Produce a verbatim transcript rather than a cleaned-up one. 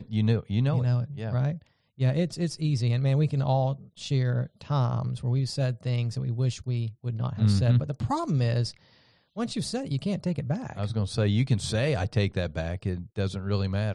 You know, you know, you know it, it, yeah, right? Yeah, it's it's easy, and man, we can all share times where we've said things that we wish we would not have mm-hmm. said. But the problem is, once you've said it, you can't take it back. I was going to say, you can say, I take that back. It doesn't really matter.